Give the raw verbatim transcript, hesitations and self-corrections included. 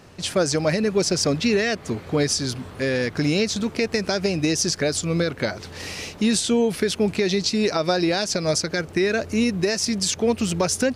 De fazer uma renegociação direto com esses é, clientes do que tentar vender esses créditos no mercado. Isso fez com que a gente avaliasse a nossa carteira e desse descontos bastante